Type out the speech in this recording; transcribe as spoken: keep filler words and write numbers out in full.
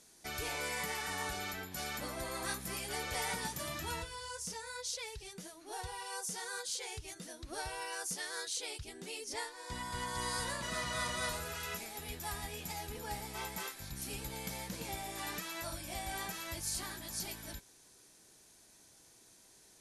Shaking me down. Everybody, everywhere, feel it in the air. Oh yeah, it's time to take the